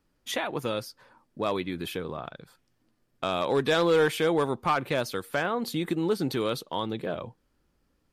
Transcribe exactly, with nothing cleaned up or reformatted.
chat with us while we do the show live. Uh, or download our show wherever podcasts are found so you can listen to us on the go.